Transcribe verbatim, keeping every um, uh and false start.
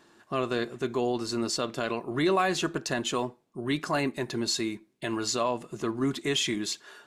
A lot of the, the gold is in the subtitle. Realize your potential, reclaim intimacy, and resolve the root issues